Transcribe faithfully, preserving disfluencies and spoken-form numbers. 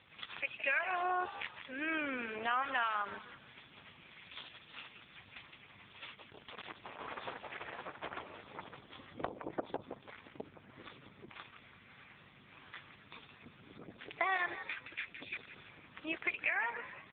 Good girl. Mmm, nom nom. Sam, you pretty girl?